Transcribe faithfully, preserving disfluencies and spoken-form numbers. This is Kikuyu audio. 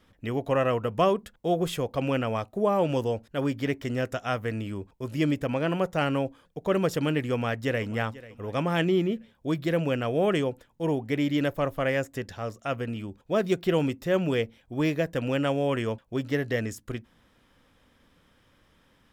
Nĩ gũkora roundabout ũgũcoka mwena waku wa ũmotho na wĩingĩre Kenyatta Avenue ũthiĩ mita magana matano ũkore macemanĩrio ma njĩra inya. Rũgama hanini wĩingĩre mwena wa ũrĩo ũrũngĩrĩirie na barabara ya State House Avenue. Wathiĩ kilomita ĩmwe wĩgate mwena wa ũrĩo wĩingĩre Dennis Pritt.